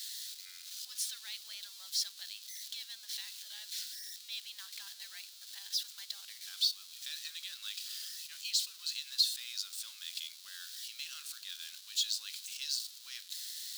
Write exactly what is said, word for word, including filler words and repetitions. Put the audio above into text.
What's the right way to love somebody, given the fact that I've maybe not gotten it right in the past with my daughter? Absolutely. And, and again, like, you know, Eastwood was in this phase of filmmaking where he made Unforgiven, which is like his way of